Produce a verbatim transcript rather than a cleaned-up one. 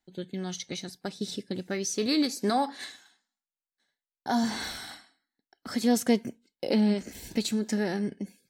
Тут немножечко сейчас похихикали, повеселились, но э, хотела сказать, э, почему-то